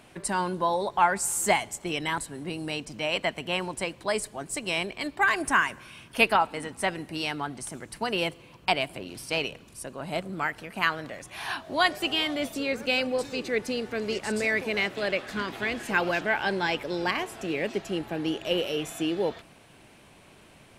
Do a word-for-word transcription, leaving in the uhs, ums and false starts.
Tone Bowl are set. The announcement being made today that the game will take place once again in prime time. Kickoff is at seven p m on December twentieth at F A U Stadium. So go ahead and mark your calendars. Once again, this year's game will feature a team from the American Athletic Conference. However, unlike last year, the team from the A A C will